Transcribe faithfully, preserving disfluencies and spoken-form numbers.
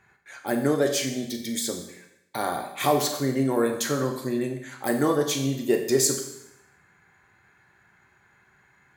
I know that you need to do some uh, house cleaning or internal cleaning. I know that you need to get disciplined.